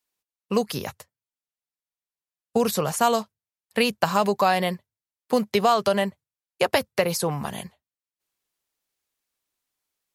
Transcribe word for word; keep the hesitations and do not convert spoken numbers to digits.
Lukijat. Ursula Salo, Riitta Havukainen, Puntti Valtonen ja Petteri Summanen.